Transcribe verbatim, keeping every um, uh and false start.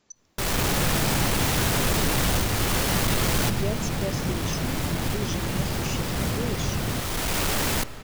Я тебя слышу, ты же меня существуешь.